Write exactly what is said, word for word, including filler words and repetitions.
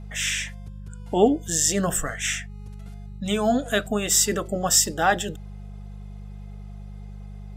ou Xenofresh. Lyon é conhecida como a cidade